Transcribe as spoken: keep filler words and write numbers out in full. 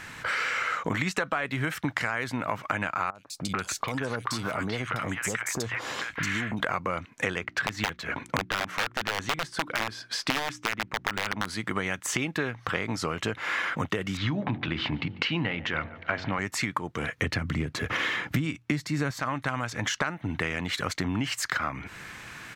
Und ließ dabei die Hüften kreisen auf eine Art, die das konservative Amerika entsetzte, die Jugend aber elektrisierte. Und dann folgte der Siegeszug eines Stils, der die populäre Musik über Jahrzehnte prägen sollte und der die Jugendlichen, die Teenager, als neue Zielgruppe etablierte. Wie ist dieser Sound damals entstanden, der ja nicht aus dem Nichts kam?